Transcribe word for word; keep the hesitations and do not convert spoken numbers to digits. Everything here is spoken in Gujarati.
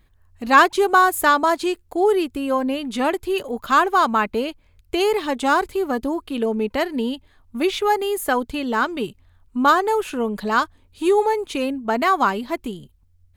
રાજ્યમાં સામાજિક કુરીતિઓને જડથી ઉખાડવા માટે તેર હજારથી વધુ કિલોમીટરની વિશ્વની સૌથી લાંબી માનવ શૃંખલા હ્યુમન ચેઇન બનાવાઈ હતી.